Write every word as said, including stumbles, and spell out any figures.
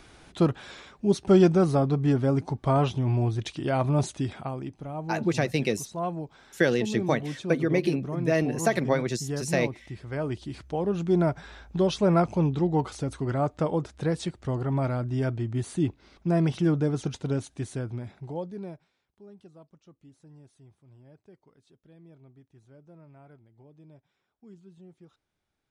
Uspeo je da zadobije veliku pažnju muzičke javnosti, ali i pravo... Uh, which I think is a fairly interesting point. But you're making then a second point, which is to say... Jedna od tih velikih porudžbina došla je nakon drugog svjetskog rata od trećeg programa radija B B C. Naime, hiljadu devetsto četrdeset sedme. godine Poulenc je započeo pisanje simfonijete koja će premijerno biti izvedena naredne godine u izvođenju filma.